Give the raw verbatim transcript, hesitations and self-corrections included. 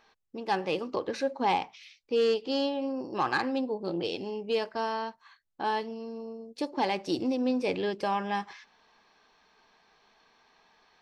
mình cảm thấy không tốt cho sức khỏe. Thì cái món ăn mình cũng hướng đến việc uh, uh, sức khỏe là chính, thì mình sẽ lựa chọn là